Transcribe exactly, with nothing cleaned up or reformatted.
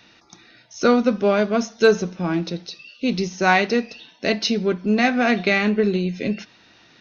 So the boy was disappointed. He decided that he would never again believe in